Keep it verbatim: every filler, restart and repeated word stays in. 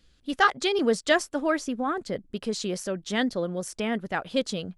He thought Jenny was just the horse he wanted because she is so gentle and will stand without hitching.